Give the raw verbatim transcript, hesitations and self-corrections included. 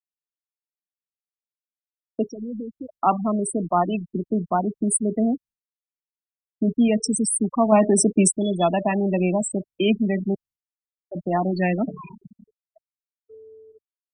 तो चलिए देखिए, अब हम इसे बारीक बिल्कुल बारीक पीस लेते हैं। क्योंकि ये अच्छे से सूखा हुआ है तो इसे पीसने में ज़्यादा टाइम नहीं लगेगा, सिर्फ एक मिनट में तैयार हो जाएगा।